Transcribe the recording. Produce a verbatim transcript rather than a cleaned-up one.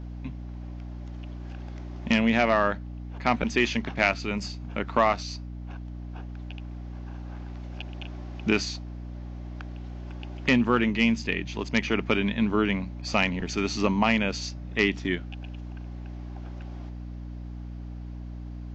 And we have our compensation capacitance across this inverting gain stage. Let's make sure to put an inverting sign here. So this is a minus A two.